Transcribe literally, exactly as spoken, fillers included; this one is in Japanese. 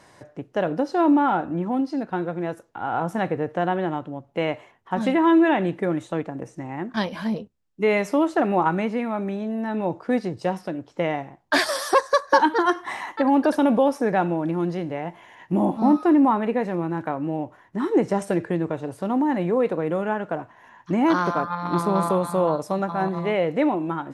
って言ったら、私はまあ、日本人の感覚に合わせ合わせなきゃ絶対ダメだなと思って、8はい。時半ぐらいに行くようにしといたんですね。はい。はい。で、そうしたらもうアメ人はみんなもうくじジャストに来て、で、本当そのボスがもう日本人で、もう本当にもうアメリカ人はなんかもう、なんでジャストに来るのかしら、その前の用意とかいろいろあるから、ね、とか、そうそうそう、そんな感じあで、でもまあ、